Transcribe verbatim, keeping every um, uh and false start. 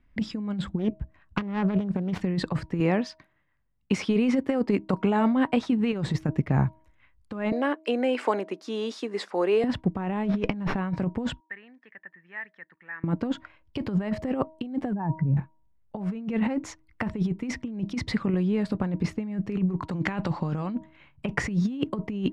The Human's Weep, Unraveling the Mysteries of Tears, ισχυρίζεται ότι το κλάμα έχει δύο συστατικά. Το ένα είναι η φωνητική ήχη δυσφορίας που παράγει ένας άνθρωπος πριν και κατά τη διάρκεια του κλάματος και το δεύτερο είναι τα δάκρυα. Ο Wingerheads, καθηγητής κλινικής ψυχολογίας στο Πανεπιστήμιο Tilburg των Κάτω Χωρών, εξηγεί ότι